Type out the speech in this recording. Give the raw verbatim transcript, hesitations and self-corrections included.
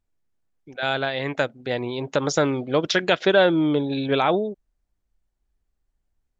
لا لا، يعني انت يعني انت مثلا لو بتشجع فرقه من اللي بيلعبوا.